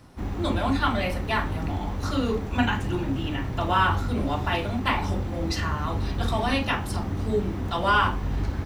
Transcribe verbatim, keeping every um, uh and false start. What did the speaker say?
หนูไม่ต้องทำอะไรสักอย่างเลยหมอคือมันอาจจะดูเหมือนดีนะแต่ว่าคือหนูว่าไปตั้งแต่หกโมงเช้าแล้วเขาก็ให้กลับสองทุ่มแต่ว่า